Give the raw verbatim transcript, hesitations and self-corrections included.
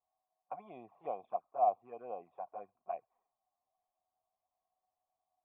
I mean, you see on Shakhtar, see other like Shakhtar like